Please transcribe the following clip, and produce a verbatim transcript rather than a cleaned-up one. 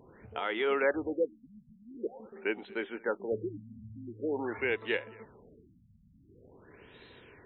Are you ready to get... Since this is just a form fit, yes.